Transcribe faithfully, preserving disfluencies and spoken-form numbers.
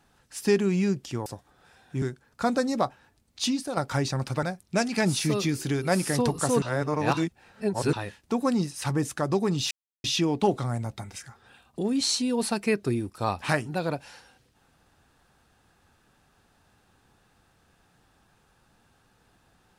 捨てる勇気をという、簡単に言えば小さな会社の戦い、何かに集中する、何かに特化する。どこに差別化、どこにしようとお考えになったんですか？美味しいお酒というか、はい、だから